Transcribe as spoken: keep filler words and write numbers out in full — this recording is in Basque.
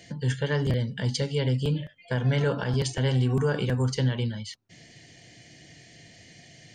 Euskaraldiaren aitzakiarekin Karmelo Ayestaren liburua irakurtzen ari naiz.